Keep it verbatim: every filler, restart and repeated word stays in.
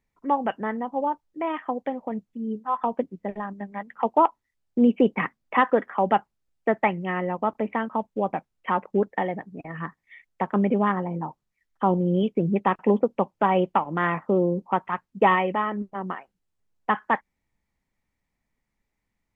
มองแบบนั้นนะเพราะว่าแม่เขาเป็นคนจีนพ่อเขาเป็นอิสลามดังนั้นเขาก็มีสิทธิ์อะถ้าเกิดเขาแบบจะแต่งงานแล้วก็ไปสร้างครอบครัวแบบชาวพุทธอะไรแบบเนี้ยค่ะตั๊กก็ไม่ได้ว่าอะไรหรอกคราวนี้สิ่งที่ตั๊กรู้สึกตกใจต่อมาคือพอตั๊กย้ายบ้านมาใหม่ตั๊กตัด